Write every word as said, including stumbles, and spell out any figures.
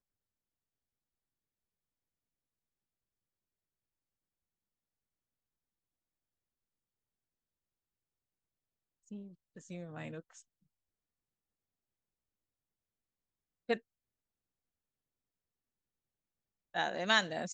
Sí, pues sí, me imagino que sí. Que- La demanda,